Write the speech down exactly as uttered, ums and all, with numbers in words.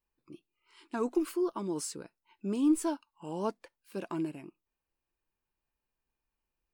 nie. Nou, hoekom voel almal so? Mense haat verandering.